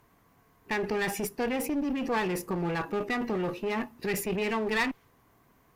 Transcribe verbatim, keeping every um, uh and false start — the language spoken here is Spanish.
Tanto las historias individuales como la propia antología recibieron gran